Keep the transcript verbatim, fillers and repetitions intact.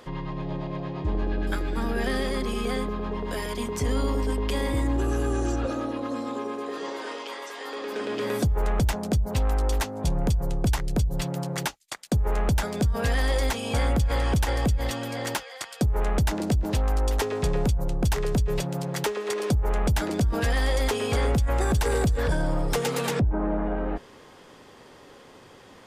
I'm not ready yet, ready to begin. I'm not ready yet. I'm not ready yet.